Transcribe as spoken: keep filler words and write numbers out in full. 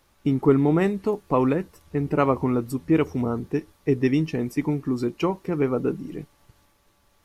In quel momento Paulette entrava con la zuppiera fumante e De Vincenzi concluse ciò che aveva da dire.